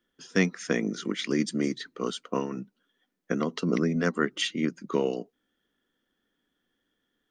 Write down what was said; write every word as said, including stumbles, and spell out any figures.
think things, which leads me to postpone and ultimately never achieve the goal.